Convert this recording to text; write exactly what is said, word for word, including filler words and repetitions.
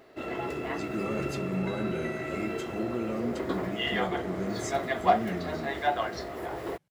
Sie gehört zur Gemeinde Het Hogeland und liegt in der Provinz Groningen.